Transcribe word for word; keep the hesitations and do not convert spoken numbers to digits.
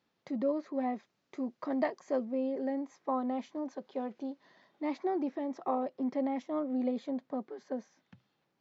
to those who have to conduct surveillance for national security national defence or international relations purposes